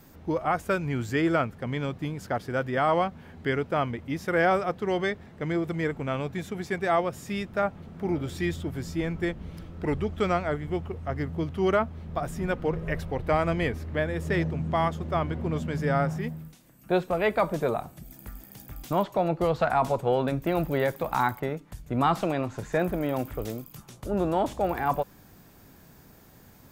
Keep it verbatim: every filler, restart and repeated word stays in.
hasta New Zealand, kami não tem escassidade de água, pero também Israel a trove, kami também que não tem suficiente água, se está produzir suficiente produto na agricultura para assim por exportar na mês. Bem, esse é um passo também que nós fazemos assim. Dus para recapitular, nós como Curaçao Airport Holding tem um projeto aqui de mais ou menos sessenta milhões de florim, onde nós como Airport